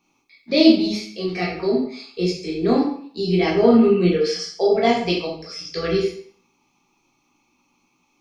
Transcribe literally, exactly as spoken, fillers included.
Davis encargó, estrenó y grabó numerosas obras de compositores.